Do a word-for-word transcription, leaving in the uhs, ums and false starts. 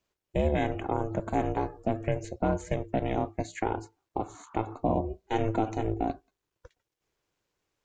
He went on to conduct the principal symphony orchestras of Stockholm and Gothenburg.